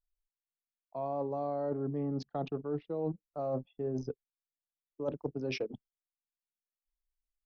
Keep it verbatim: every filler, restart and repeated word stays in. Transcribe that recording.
Allard remains controversial of his political position.